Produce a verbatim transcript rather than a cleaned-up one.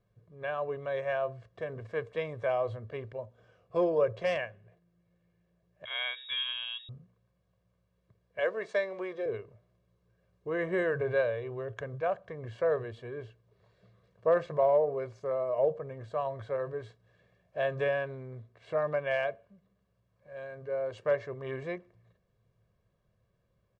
now we may have ten to fifteen thousand people who attend. Everything we do, we're here today, we're conducting services, first of all with uh, opening song service, and then sermonette and uh, special music.